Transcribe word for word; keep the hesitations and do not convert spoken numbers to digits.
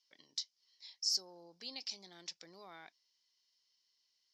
important. So being a Kenyan entrepreneur